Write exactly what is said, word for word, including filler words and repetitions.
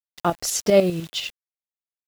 upstage.